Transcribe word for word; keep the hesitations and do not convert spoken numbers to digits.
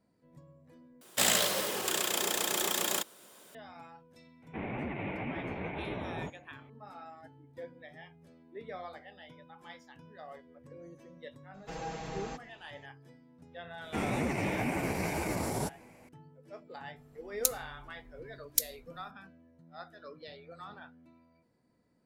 Cái thảm uh, chân này ha, lý do là cái này người ta may sẵn rồi, mình đưa chân vịt nó nó xuống mấy cái này nè, cho nên là úp lại. Chủ yếu là may thử cái độ dày của nó ha, đó, cái độ dày của nó nè.